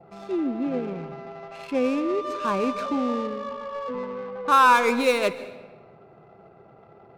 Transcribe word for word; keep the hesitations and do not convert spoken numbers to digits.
一夜谁裁出？二月。